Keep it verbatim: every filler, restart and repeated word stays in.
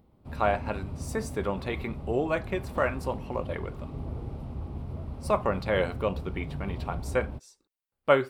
Kaya had insisted on taking all their kids' friends on holiday with them. Sokka and Teo have gone to the beach many times since, both